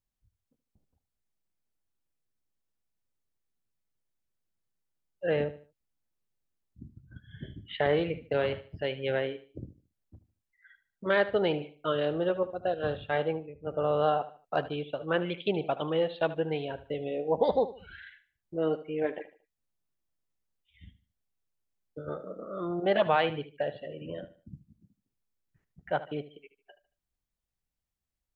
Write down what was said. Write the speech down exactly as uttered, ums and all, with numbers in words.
अरे शायरी लिखते हो भाई, सही है भाई। मैं तो नहीं लिखता हूँ यार, मेरे को पता है ना, शायरी लिखना थोड़ा सा अजीब सा, मैं लिख ही नहीं पाता, मेरे शब्द नहीं आते मेरे को। मैं उसी में अटक- हाँ, मेरा भाई लिखता है शायरियाँ, काफी अच्छी लिखता